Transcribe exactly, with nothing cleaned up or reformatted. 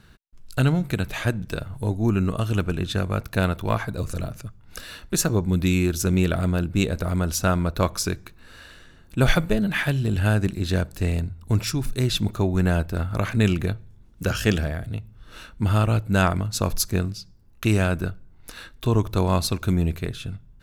أنا ممكن أتحدى وأقول أنه أغلب الإجابات كانت واحد أو ثلاثة، بسبب مدير، زميل عمل، بيئة عمل سامة توكسيك. لو حبينا نحلل هذه الإجابتين ونشوف إيش مكوناتها، راح نلقى داخلها يعني مهارات ناعمة soft skills، قيادة، طرق تواصل communication.